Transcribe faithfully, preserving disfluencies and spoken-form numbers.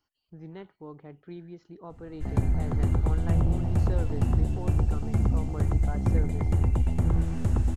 The network had previously operated as an online-only service before becoming a multicast service.